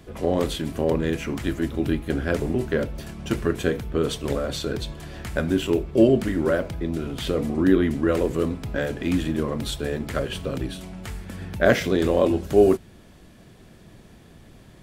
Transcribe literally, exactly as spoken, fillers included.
Clients in financial difficulty can have a look at to protect personal assets. And this will all be wrapped into some really relevant and easy to understand case studies. Ashley and I look forward